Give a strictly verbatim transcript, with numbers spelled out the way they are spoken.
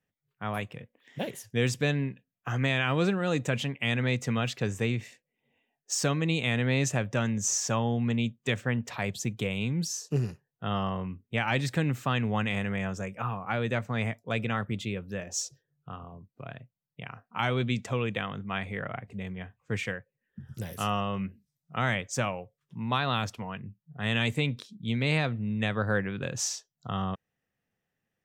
I like it. Nice. There's been, oh man, I wasn't really touching anime too much because they've, so many animes have done so many different types of games. Mm-hmm. Um, yeah, I just couldn't find one anime. I was like, oh, I would definitely ha- like an R P G of this. Um, but yeah, I would be totally down with My Hero Academia for sure. Nice. Um, all right. So my last one, and I think you may have never heard of this. Um,